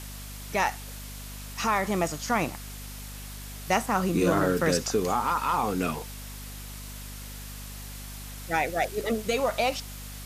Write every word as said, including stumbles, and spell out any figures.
got hired him as a trainer. That's how he knew yeah, him I heard in the first that place. too. I, I I don't know. Right, right. I mean, they were actually